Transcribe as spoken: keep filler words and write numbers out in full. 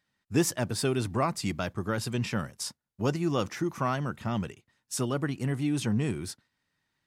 This episode is brought to you by Progressive Insurance. Whether you love true crime or comedy, celebrity interviews or news,